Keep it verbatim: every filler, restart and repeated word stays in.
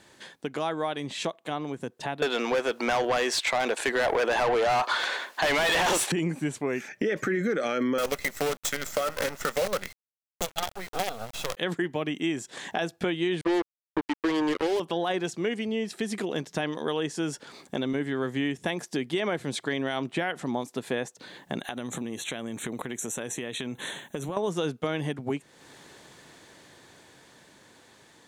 The guy riding shotgun with a tattered and weathered Melways trying to figure out where the hell we are. Hey mate, how's things this week? Yeah, pretty good. I'm uh, looking forward to fun and frivolity. Well, aren't we all? I'm sure everybody is. As per usual, we'll be bringing you all of the latest movie news, physical entertainment releases, and a movie review. Thanks to Guillermo from Screen Realm, Jarrett from Monster Fest, and Adam from the Australian Film Critics Association, as well as those bonehead week.